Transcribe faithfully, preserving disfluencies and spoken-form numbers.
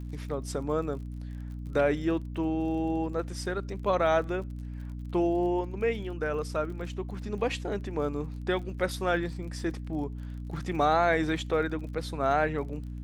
em final de semana. Daí eu tô na terceira temporada, tô no meinho dela, sabe? Mas tô curtindo bastante, mano. Tem algum personagem assim que você, tipo, curte mais? A história de algum personagem, algum